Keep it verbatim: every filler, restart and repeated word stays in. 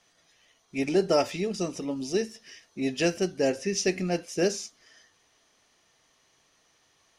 Yella-d ɣef yiwet n tlemẓit yeǧǧan taddart-is akken ad d-tas.